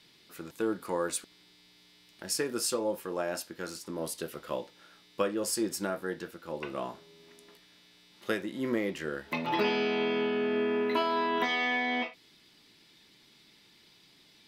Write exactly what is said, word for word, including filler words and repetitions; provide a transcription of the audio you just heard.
For the third chorus, I saved the solo for last because it's the most difficult, but you'll see it's not very difficult at all. Play the E major,